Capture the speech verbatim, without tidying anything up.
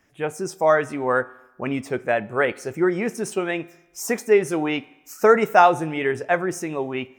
just as far as you were when you took that break. So if you were used to swimming six days a week, thirty thousand meters every single week,